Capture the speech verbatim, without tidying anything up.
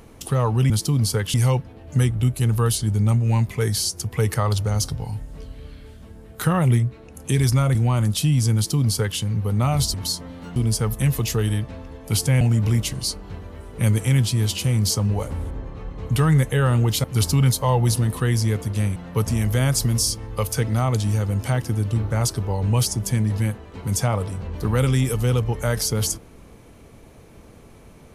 crowd really in the student section. He helped make Duke University the number one place to play college basketball. Currently, it is not a wine and cheese in the student section, but non-students students have infiltrated the stand-only bleachers, and the energy has changed somewhat. During the era in which the students always went crazy at the game, but the advancements of technology have impacted the Duke basketball must-attend event mentality. The readily available access to